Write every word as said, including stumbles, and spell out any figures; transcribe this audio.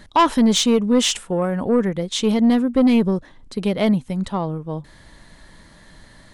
Often as she had wished for and ordered it, she had never been able to get anything tolerable.